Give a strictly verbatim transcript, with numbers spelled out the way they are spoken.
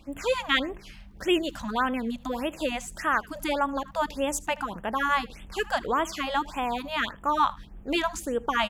ถ้าอย่างนั้นคลินิกของเราเนี่ยมีตัวให้เทสค่ะคุณเจลองรับตัวเทสไปก่อนก็ได้ถ้าเกิดว่าใช้แล้วแพ้เนี่ยก็ไม่ต้องซื้อไป